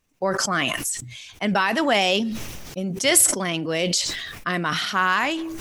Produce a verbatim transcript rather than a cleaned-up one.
or clients. And by the way, in DISC language, I'm a high